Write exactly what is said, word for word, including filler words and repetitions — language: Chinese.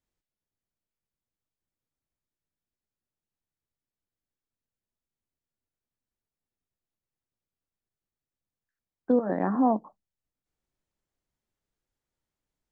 对，然后